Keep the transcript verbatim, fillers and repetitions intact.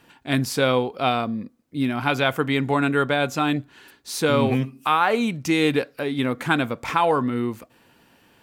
And so, um, you know, how's that for being born under a bad sign? So mm-hmm. I did, a, you know, kind of a power move.